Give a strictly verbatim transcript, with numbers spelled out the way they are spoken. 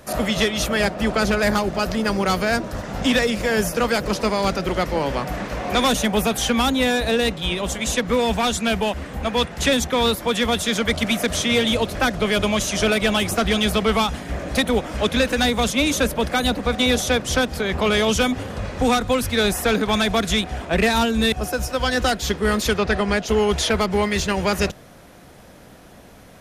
Widzieliśmy, jak piłkarze Lecha upadli na murawę. Ile ich zdrowia kosztowała ta druga połowa? No właśnie, bo zatrzymanie Legii oczywiście było ważne, bo, no bo ciężko spodziewać się, żeby kibice przyjęli od tak do wiadomości, że Legia na ich stadionie zdobywa tytuł. O tyle te najważniejsze spotkania to pewnie jeszcze przed Kolejorzem. Puchar Polski to jest cel chyba najbardziej realny. No zdecydowanie tak, szykując się do tego meczu trzeba było mieć na uwadze